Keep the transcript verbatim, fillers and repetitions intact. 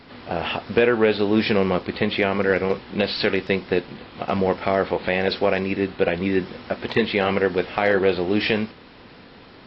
uh, better resolution on my potentiometer. I don't necessarily think that a more powerful fan is what I needed, but I needed a potentiometer with higher resolution.